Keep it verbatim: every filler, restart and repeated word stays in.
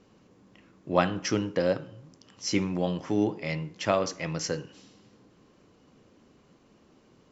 Wang Chunde Sim Wong Hoo and Charles Emmerson